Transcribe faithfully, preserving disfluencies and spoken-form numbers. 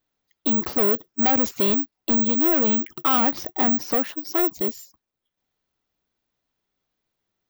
include medicine, engineering, arts, and social sciences.